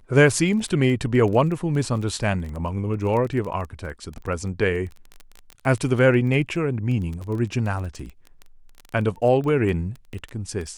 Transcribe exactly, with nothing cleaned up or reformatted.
There seems to me to be a wonderful misunderstanding among the majority of architects at the present day as to the very nature and meaning of originality, and of all wherein it consists.